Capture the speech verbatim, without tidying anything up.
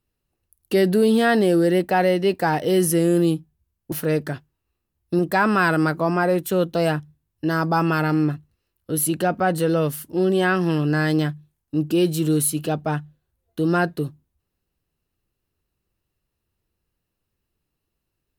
Kedu ihe a na-ewerekarị dịka eze nri Afrịka, nke a maara maka ọmarịcha ụtọ ya na agba mara mma? Osikapa jọlọf, nri a hụrụ n'anya nke ejiri osikapa, tomato